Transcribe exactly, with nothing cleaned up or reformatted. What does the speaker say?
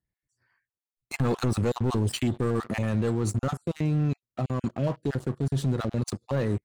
you know, it was available, it was cheaper, and there was nothing um, out there for PlayStation that I wanted to play